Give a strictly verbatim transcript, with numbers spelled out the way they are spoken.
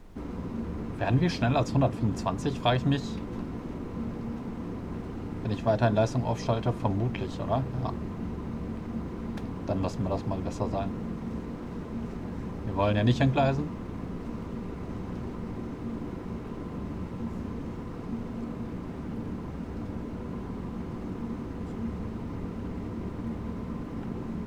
Werden wir schneller als hundertfünfundzwanzig, frage ich mich. Wenn ich weiterhin Leistung aufschalte, vermutlich, oder? Ja. Dann lassen wir das mal besser sein. Wir wollen ja nicht entgleisen.